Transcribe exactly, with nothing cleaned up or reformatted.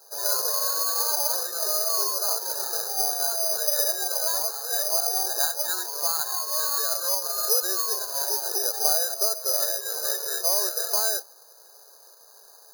What is it? Is it a fire truck? Or? Oh, it's a fire